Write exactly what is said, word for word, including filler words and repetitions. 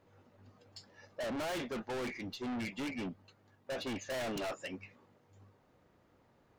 That made the boy continue digging, but he found nothing.